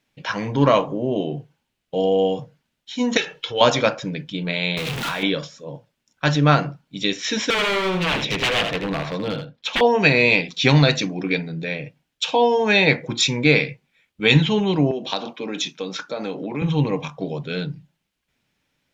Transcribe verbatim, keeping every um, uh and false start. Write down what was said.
당돌하고 어, 흰색 도화지 같은 느낌의 아이였어. 하지만 이제 스승의 제자가 되고 나서는 처음에 기억날지 모르겠는데 처음에 고친 게 왼손으로 바둑돌을 짓던 습관을 오른손으로 바꾸거든.